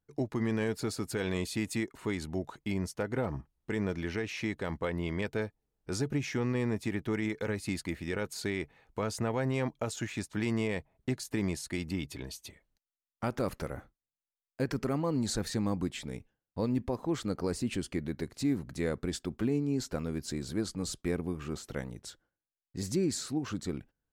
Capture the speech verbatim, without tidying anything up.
Упоминаются социальные сети Facebook и Instagram, принадлежащие компании Meta, запрещенные на территории Российской Федерации по основаниям осуществления экстремистской деятельности. От автора. Этот роман не совсем обычный. Он не похож на классический детектив, где о преступлении становится известно с первых же страниц. Здесь слушатель